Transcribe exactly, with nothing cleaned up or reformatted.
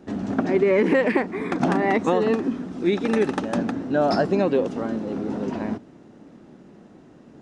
I did. On accident. Well, we can do it again. No, I think I'll do it with Ryan maybe another time.